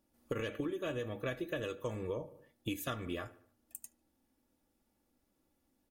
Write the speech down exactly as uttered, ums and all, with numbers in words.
República Democrática del Congo y Zambia.